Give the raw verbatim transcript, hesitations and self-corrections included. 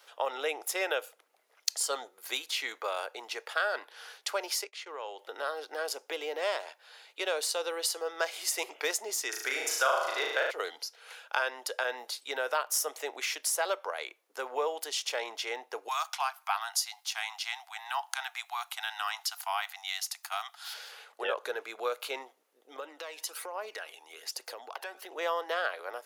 on LinkedIn of some VTuber in Japan, twenty-six-year-old, that now, now is a billionaire. You know, so there are some amazing businesses being started in bedrooms. And, and you know, that's something we should celebrate. The world is changing. The work-life balance is changing. We're not going to be working a nine to five in years to come. We're yep. not going to be working Monday to Friday in years to come. I don't think we are now, and I